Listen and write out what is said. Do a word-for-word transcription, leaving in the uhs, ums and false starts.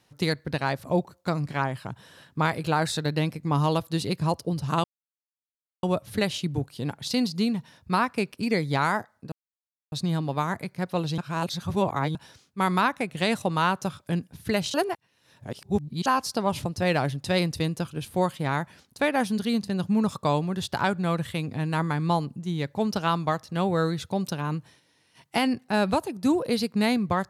geadopteerd bedrijf ook kan krijgen. Maar ik luisterde denk ik maar half, dus ik had onthouden flashyboekje. Nou, sindsdien maak ik ieder jaar, dat is niet helemaal waar, ik heb wel eens een gratis gevoel aan je, maar maak ik regelmatig een flashje. Het laatste was van tweeduizend tweeëntwintig, dus vorig jaar. tweeduizend drieëntwintig moet nog komen, dus de uitnodiging naar mijn man, die komt eraan, Bart, no worries, komt eraan. En uh, wat ik doe, is ik neem Bart